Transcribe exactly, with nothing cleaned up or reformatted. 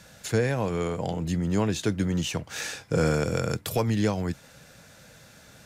faire euh, en diminuant les stocks de munitions. Euh, trois milliards ont été